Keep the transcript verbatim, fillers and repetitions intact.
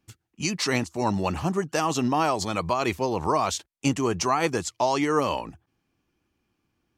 You transform one hundred thousand miles and a body full of rust into a drive that's all your own.